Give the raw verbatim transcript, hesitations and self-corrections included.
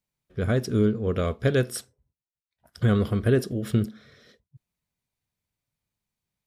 Heizöl oder Pellets. Wir haben noch einen Pelletsofen.